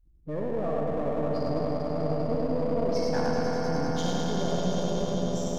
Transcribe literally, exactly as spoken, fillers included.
Very well,